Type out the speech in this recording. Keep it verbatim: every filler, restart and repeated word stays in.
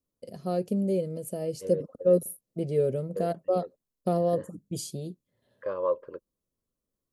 E, hakim değilim. Mesela işte Evet, evet. bakoroz biliyorum. Evet, Galiba biliyorum. kahvaltılık bir şey. Kahvaltılık.